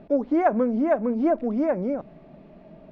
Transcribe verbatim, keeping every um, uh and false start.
กูเฮี้ยมึงเฮี้ยมึงเฮี้ยกูเฮี้ยอย่างนี้เหรอ